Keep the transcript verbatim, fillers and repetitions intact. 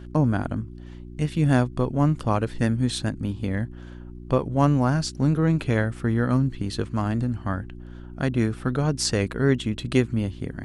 "Oh, madam, if you have but one thought of him who sent me here, but one last lingering care for your own peace of mind and heart, I do, for God's sake, urge you to give me a hearing."